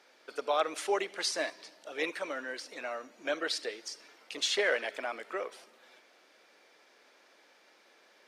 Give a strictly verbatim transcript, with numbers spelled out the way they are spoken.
that the bottom forty percent of income earners in our member states can share in economic growth.